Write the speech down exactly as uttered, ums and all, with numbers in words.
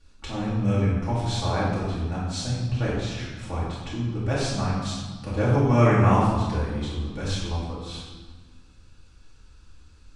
Time Merlin prophesied that in that same place should fight two of the best knights that ever were in Arthur's days, and the best lovers.